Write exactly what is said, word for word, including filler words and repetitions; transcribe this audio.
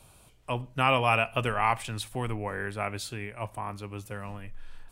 a, not a lot of other options for the Warriors. Obviously, Alfonso was their only